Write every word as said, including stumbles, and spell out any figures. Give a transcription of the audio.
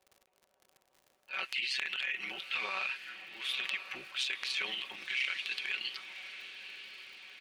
Da dies ein Reihenmotor war, musste die Bugsektion umgestaltet werden.